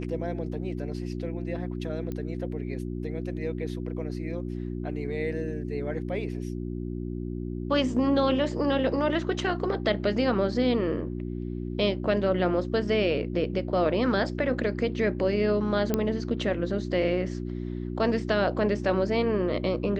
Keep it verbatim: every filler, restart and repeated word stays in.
el tema de Montañita. No sé si tú algún día has escuchado de Montañita, porque tengo entendido que es súper conocido a nivel de varios países. Pues no los, no, lo- no lo he escuchado como tal, pues digamos en eh, cuando hablamos pues de, de, de Ecuador y demás, pero creo que yo he podido más o menos escucharlos a ustedes cuando estaba, cuando estamos en, en, en